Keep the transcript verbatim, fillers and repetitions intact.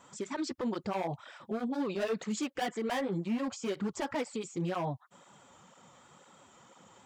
시 삼십 분부터 오후 열두 시까지만 뉴욕시에 도착할 수 있으며